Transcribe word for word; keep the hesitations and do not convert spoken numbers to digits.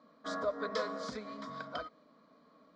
Stop and then see. I